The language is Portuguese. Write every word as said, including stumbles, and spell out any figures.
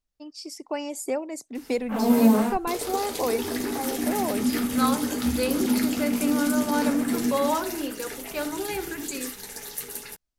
A gente se conheceu nesse primeiro dia e nunca mais se largou, e a gente tá aí até hoje. Nossa, gente, você tem uma memória muito boa, amiga, porque eu não lembro disso.